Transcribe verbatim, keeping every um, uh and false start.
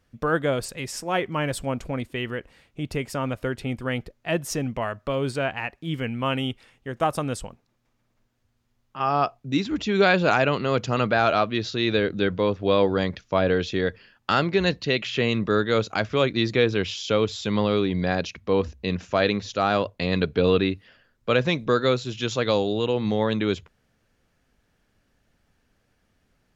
Burgos, a slight minus one twenty favorite. He takes on the thirteenth ranked Edson Barboza at even money. Your thoughts on this one? Uh, these were two guys that I don't know a ton about. Obviously, they're they're both well-ranked fighters here. I'm going to take Shane Burgos. I feel like these guys are so similarly matched both in fighting style and ability. But I think Burgos is just like a little more into his